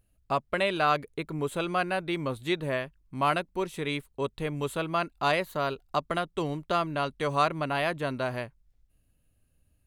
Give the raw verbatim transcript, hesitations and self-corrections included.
ਆਪਣੇ ਲਾਗ ਇੱਕ ਮੁਸਲਮਾਨਾਂ ਦੀ ਮਸਜਿਦ ਹੈ, ਮਾਣਕਪੁਰ ਸ਼ਰੀਫ ਉੱਥੇ ਮੁਸਲਮਾਨ ਆਏ ਸਾਲ ਆਪਣਾ ਧੂਮ ਧਾਮ ਨਾਲ ਤਿਉਹਾਰ ਮਨਾਇਆ ਜਾਂਦਾ ਹੈ।